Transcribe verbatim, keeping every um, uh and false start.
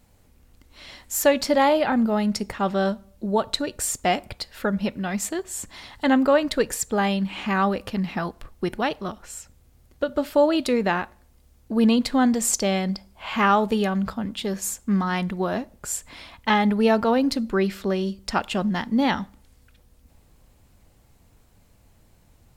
So today I'm going to cover what to expect from hypnosis, and I'm going to explain how it can help with weight loss. But before we do that, we need to understand how the unconscious mind works, and we are going to briefly touch on that now.